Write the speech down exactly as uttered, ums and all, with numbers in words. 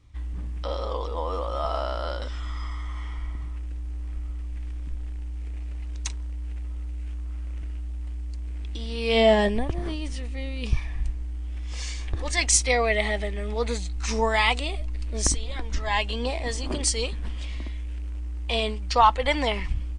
Uh, yeah, none of these are very... We'll take Stairway to Heaven and we'll just drag it. You see, I'm dragging it, as you can see. And drop it in there.